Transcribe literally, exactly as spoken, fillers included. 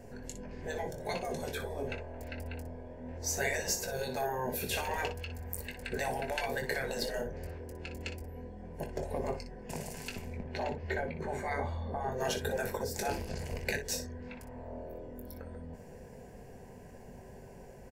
Mais bon, pourquoi pas, après tout. Ça reste dans Futurama, des robots avec euh, les humains. Bon, pourquoi pas. Donc, euh, pouvoir... Euh, non, j'ai que neuf clusters. Quête.